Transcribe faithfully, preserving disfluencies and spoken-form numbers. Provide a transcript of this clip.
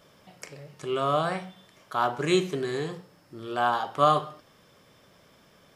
Teloi kabrit ne la bok